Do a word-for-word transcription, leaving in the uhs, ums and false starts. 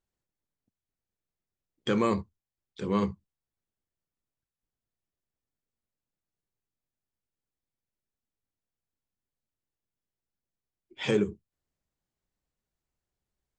تمام. تمام. حلو.